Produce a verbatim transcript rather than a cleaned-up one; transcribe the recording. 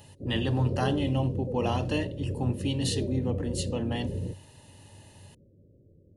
Nelle montagne non popolate il confine seguiva principalmente